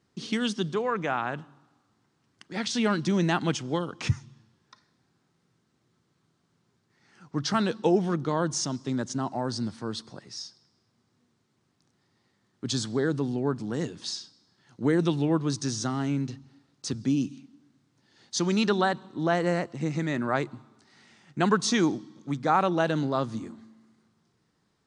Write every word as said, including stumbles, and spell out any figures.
here's the door, God. We actually aren't doing that much work. We're trying to overguard something that's not ours in the first place, which is where the Lord lives, where the Lord was designed to be. So we need to let, let him in, right? Number two, we gotta let him love you.